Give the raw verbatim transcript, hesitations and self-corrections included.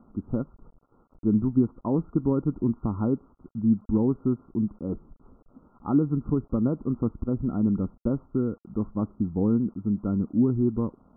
Geschäft, denn du wirst ausgebeutet und verheizt wie Broses und echt. Alle sind furchtbar nett und versprechen einem das Beste, doch was sie wollen, sind deine Urheber